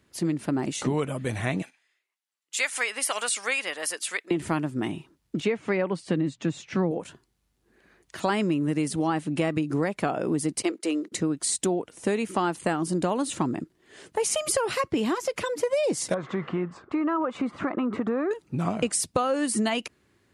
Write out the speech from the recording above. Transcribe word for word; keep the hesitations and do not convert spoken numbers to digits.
some information. Good, I've been hanging. Jeffrey, this I'll just read it as it's written in front of me. Jeffrey Elliston is distraught, claiming that his wife Gabby Greco was attempting to extort thirty-five thousand dollars from him. They seem so happy. How's it come to this? Those two kids. Do you know what she's threatening to do? No. Expose naked...